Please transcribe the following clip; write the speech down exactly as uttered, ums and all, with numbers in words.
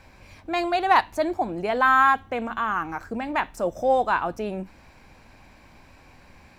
แม่งไม่ได้แบบเส้นผมเลียราดเต็มอ่างอะคือแม่งแบบโสโครกอะเอาจริง